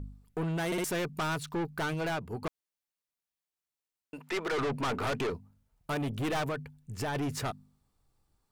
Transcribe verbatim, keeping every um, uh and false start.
उन्नाइस सय पाँच को काङ्गडा भूकम्प तीव्र रूपमा घट्यो अनि गिरावट जारी छ।